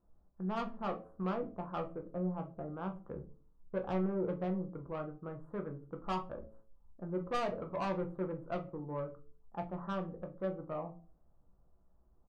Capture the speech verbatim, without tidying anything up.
And thou shalt smite the house of Ahab thy master, that I may avenge the blood of my servants the prophets, and the blood of all the servants of the Lord, at the hand of Jezebel.